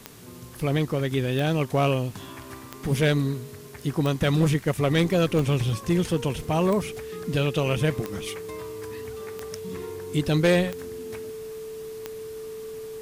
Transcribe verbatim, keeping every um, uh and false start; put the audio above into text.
flamenco d'aquí d'allà, en el qual posem i comentem música flamenca de tots els estils, tots els palos, de totes les èpoques. I també